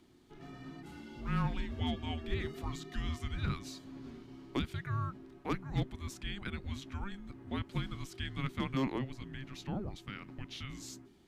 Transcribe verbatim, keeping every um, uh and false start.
Really well-known game for as good as it is. I figured I grew up with this game, and it was during my playing of this game that I found out I was a major Star Wars fan, which is